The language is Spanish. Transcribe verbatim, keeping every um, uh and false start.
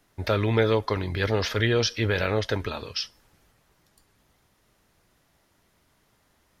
Continental húmedo con inviernos fríos y veranos templados.